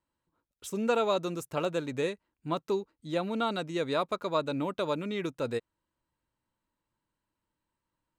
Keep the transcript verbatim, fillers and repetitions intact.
ಸುಂದರವಾದೊಂದು ಸ್ಥಳದಲ್ಲಿದೆ ಮತ್ತು ಯಮುನಾ ನದಿಯ ವ್ಯಾಪಕವಾದ ನೋಟವನ್ನು ನೀಡುತ್ತದೆ.